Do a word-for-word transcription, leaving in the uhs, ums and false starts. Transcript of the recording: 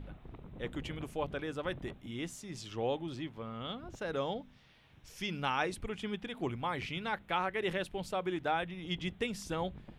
é que o time do Fortaleza vai ter. E esses jogos, Ivan, serão finais para o time tricolor. Imagina a carga de responsabilidade e de tensão